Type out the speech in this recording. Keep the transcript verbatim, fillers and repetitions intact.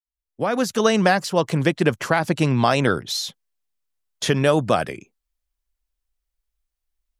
Why was Ghislaine Maxwell convicted of trafficking minors? To nobody.